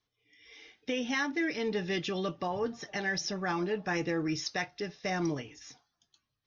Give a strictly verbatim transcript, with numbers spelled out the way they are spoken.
They have their individual abodes and are surrounded by their respective families.